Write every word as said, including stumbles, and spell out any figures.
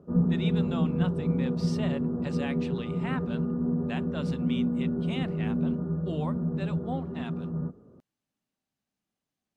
that even though nothing they've said has actually happened, that doesn't mean it can't happen or that it won't happen.